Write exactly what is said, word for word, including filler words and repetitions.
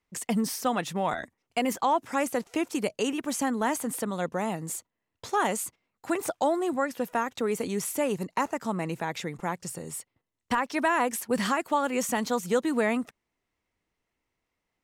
and so much more. And is all priced at fifty to eighty percent less than similar brands. Plus, Quince only works with factories that use safe and ethical manufacturing practices. Pack your bags with high-quality essentials you'll be wearing